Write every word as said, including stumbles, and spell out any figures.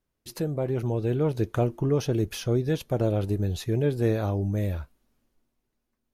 Existen varios modelos de cálculos elipsoides para las dimensiones de Haumea.